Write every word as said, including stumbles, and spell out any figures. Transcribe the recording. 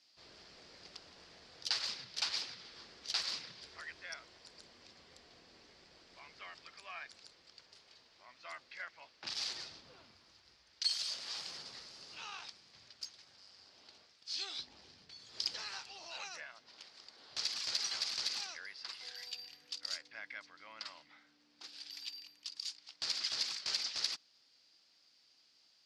Target down. Bombs armed, look alive. Bombs armed, careful. One down. Area secure. Alright, pack up, we're going home.